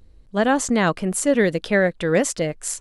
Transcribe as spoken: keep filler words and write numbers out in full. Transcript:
Let us now consider the characteristics